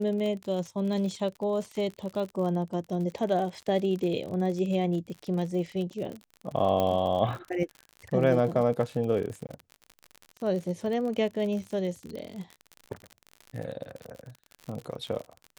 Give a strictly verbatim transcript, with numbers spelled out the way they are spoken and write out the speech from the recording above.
ームメイトはそんなに社交性高くはなかったので、ただふたりで同じ部屋にいて気まずい雰囲気がああ、あれってそ感れじだなったかの。なかしんどいですね。そうですね。それも逆にストレスで。えー、なんかじゃあ、